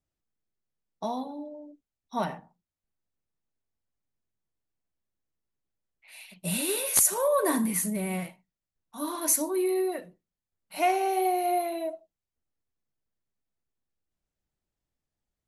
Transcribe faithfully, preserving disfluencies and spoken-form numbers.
ああ、はい。ええ、そうなんですね。ああ、そういう、へえ、